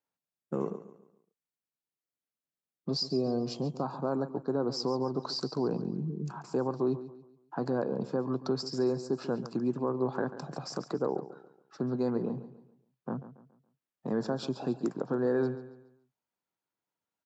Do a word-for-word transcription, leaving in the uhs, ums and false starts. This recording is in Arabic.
بص، هي مش هينفع احرق لك وكده، بس هو برضه قصته يعني هتلاقيها برضه ايه، حاجة يعني فيها بلوت تويست زي انسبشن كبير برضه، وحاجات هتحصل كده، وفيلم جامد يعني. فاهم؟ يعني مينفعش يتحكي الأفلام اللي هي لازم